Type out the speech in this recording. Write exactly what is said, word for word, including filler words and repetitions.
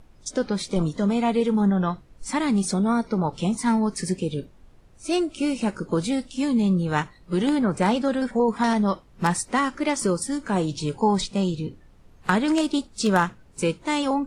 人として認められるものの、さらにその後も研鑽を続ける。せんきゅうひゃくごじゅうきゅうねんには、ブルーのザイドルフォーハーのマスタークラスを数回受講している。アルゲリッチは、絶対音